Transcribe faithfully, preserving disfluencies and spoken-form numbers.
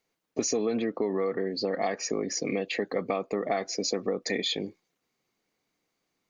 The cylindrical rotors are axially symmetric about their axis of rotation.